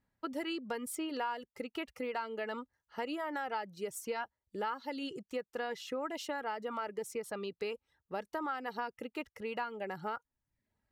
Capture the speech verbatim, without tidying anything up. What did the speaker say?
चौधरी बन्सी Lal cricket क्रीडाङ्गणं हरियाणाराज्यस्य लाहली इत्यत्र षोडश राजमार्गस्य समीपे वर्तमानः क्रिकेट् क्रीडाङ्गणः।